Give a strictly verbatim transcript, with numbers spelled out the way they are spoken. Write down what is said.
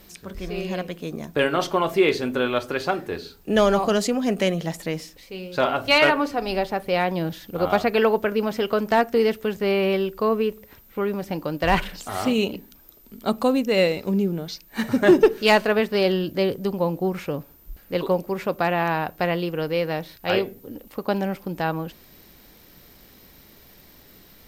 porque sí. mi hija era pequeña. ¿Pero no os conocíais entre las tres antes? No, nos no. conocimos en tenis las tres. Sí. O sea, ya éramos amigas hace años. Lo ah. que pasa es que luego perdimos el contacto y después del COVID nos volvimos a encontrar. Ah. Sí, el COVID de uniunos. Y a través del, de, de un concurso, del concurso para, para el libro de Edas. Ahí Ay. fue cuando nos juntamos.